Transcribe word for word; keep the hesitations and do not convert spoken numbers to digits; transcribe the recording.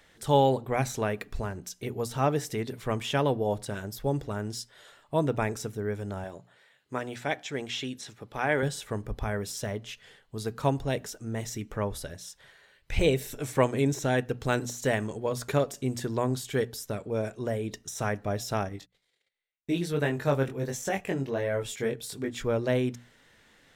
tall grass-like plant. It was harvested from shallow water and swamplands on the banks of the River Nile. Manufacturing sheets of papyrus from papyrus sedge was a complex, messy process. Pith from inside the plant's stem was cut into long strips that were laid side by side. These were then covered with a second layer of strips which were laid